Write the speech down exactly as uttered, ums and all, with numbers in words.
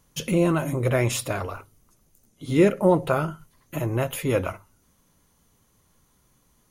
Ris earne in grins stelle: hjir oan ta en net fierder.